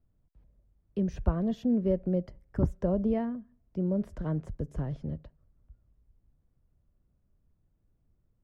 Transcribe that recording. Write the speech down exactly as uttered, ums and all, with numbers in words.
Im Spanischen wird mit Custodia die Monstranz bezeichnet.